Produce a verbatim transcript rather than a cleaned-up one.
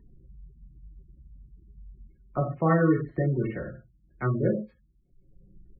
A fire extinguisher. And this